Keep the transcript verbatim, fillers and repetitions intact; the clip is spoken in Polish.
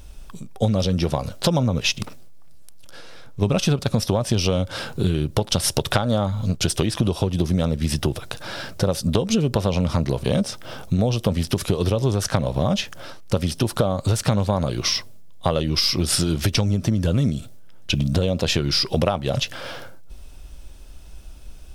onarzędziowane. Co mam na myśli? Wyobraźcie sobie taką sytuację, że podczas spotkania przy stoisku dochodzi do wymiany wizytówek. Teraz dobrze wyposażony handlowiec może tą wizytówkę od razu zeskanować. Ta wizytówka zeskanowana już, ale już z wyciągniętymi danymi, czyli dająca się już obrabiać,